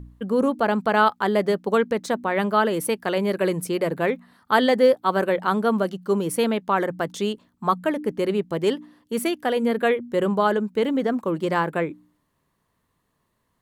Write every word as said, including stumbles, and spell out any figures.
குரு பரம்பரா அல்லது புகழ்பெற்ற பழங்கால இசைக்கலைஞர்களின் சீடர்கள் அல்லது அவர்கள் அங்கம் வகிக்கும் இசையமைப்பாளர் பற்றி மக்களுக்குத் தெரிவிப்பதில் இசைக்கலைஞர்கள் பெரும்பாலும் பெருமிதம் கொள்கிறார்கள்.